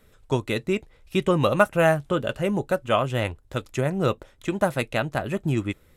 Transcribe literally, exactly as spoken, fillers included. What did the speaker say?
Cô kể tiếp, khi tôi mở mắt ra, tôi đã thấy một cách rõ ràng, thật choáng ngợp, chúng ta phải cảm tạ rất nhiều việc.